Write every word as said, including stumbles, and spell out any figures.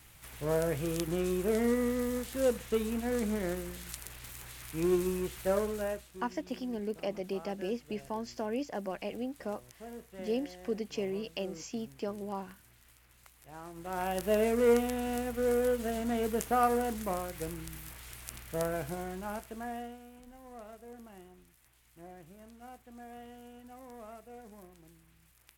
For he neither should see nor hear. He stole that. After taking a look at the database, we found stories about Edwin Kirk, James Pudducherry, and See Tiong Wah. Down by the river they made a solid bargain, for her not to marry no other man, nor him not to marry no other woman.